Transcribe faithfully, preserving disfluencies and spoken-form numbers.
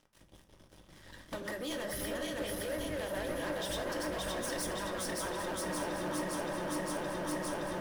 El que havia de fer era fer les persones